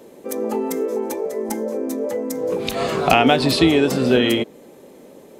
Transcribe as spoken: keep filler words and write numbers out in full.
Um, as you see, this is a